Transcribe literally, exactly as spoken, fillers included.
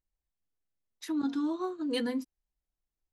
这么多，你能